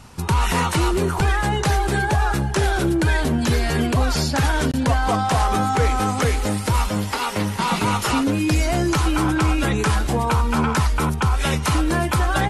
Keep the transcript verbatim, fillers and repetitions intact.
今快乐的蔓延我闪耀，请你眼睛里的光，亲爱在